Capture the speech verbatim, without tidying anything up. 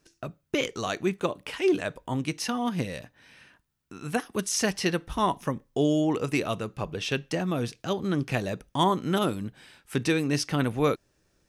a bit like we've got Caleb on guitar here. That would set it apart from all of the other publisher demos. Elton and Caleb aren't known for doing this kind of work.